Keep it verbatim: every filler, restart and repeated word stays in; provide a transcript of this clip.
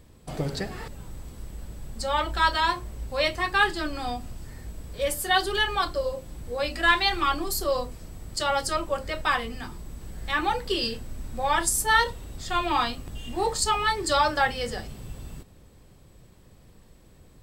জল কাদা হয়ে থাকার জন্য এসরাজুলের মতো ওই গ্রামের মানুষও চলাচল করতে পারেন না। এমনকি বর্ষার সময় বুক সমান জল দাঁড়িয়ে যায়।